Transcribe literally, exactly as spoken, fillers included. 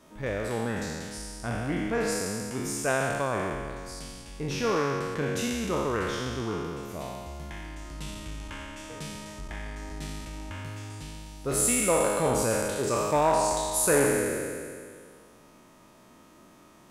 pairs or names, and replace them with standby units, ensuring continued operation of the Wilbur farm. The C-Lock concept is a fast, safe,